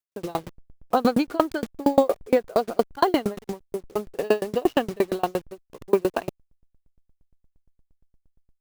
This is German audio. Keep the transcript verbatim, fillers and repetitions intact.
zu machen. Aber wie kommt es, dass du jetzt aus Australien mit musstest und äh, in Deutschland wieder gelandet bist, obwohl das eigentlich